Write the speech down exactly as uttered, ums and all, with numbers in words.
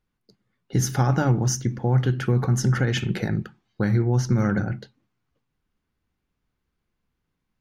His father was deported to a concentration camp, where he was murdered.